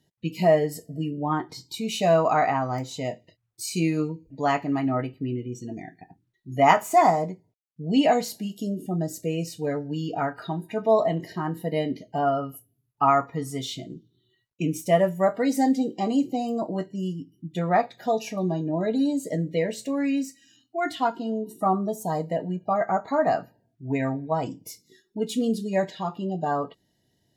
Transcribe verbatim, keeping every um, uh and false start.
because we want to show our allyship to Black and minority communities in America. That said, we are speaking from a space where we are comfortable and confident of our position. Instead of representing anything with the direct cultural minorities and their stories, we're talking from the side that we are part of. We're white, which means we are talking about